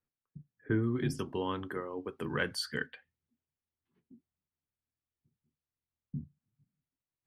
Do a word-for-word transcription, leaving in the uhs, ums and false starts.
Who is the blonde girl with the red skirt?